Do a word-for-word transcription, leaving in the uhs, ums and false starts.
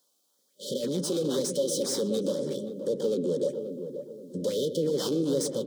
Хранителем я стал совсем недавно, около года. До этого жил я спокойно.